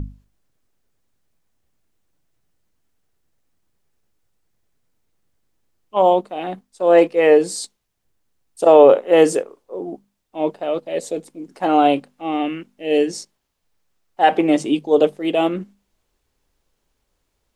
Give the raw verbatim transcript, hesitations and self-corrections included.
Oh, okay. So like is so is okay, okay. So it's kind of like um is happiness equal to freedom?